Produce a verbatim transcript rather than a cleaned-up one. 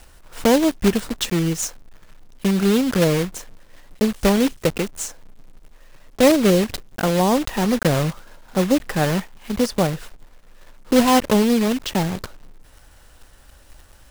full of beautiful trees, in green glades, in thorny thickets, there lived, a long time ago, a woodcutter and his wife, who had only one child.